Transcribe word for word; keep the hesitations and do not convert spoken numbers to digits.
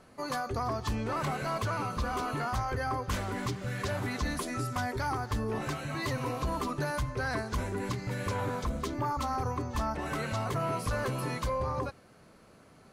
Baby, this is my car too. Move ten ten. Mama rumba, Imano says go.